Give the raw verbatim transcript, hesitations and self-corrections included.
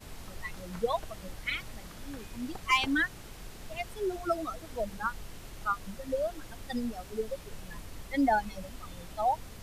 Người là người dốt và người ác là những người không giúp em á, thì em sẽ luôn luôn ở cái vùng đó. Còn những cái đứa mà nó tin vào đưa cái chuyện là trên đời này vẫn còn người tốt